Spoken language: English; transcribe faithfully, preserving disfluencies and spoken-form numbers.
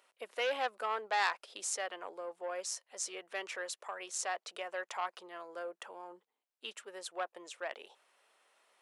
"If they have gone back," he said in a low voice, as the adventurous party sat together talking in a low tone, each with his weapons ready.